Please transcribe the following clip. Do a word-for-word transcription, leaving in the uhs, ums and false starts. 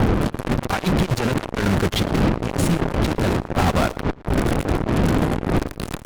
ஐக்கிய ஜனதா தளம் கட்சியின் தேசிய கட்சித் தலைவர் ஆவார்.